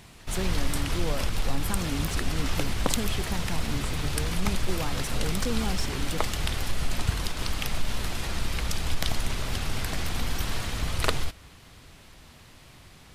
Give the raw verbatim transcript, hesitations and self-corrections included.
所以呢，你如果晚上凝结，你也可以测试看看你自己的内部啊有什么文件要写，你就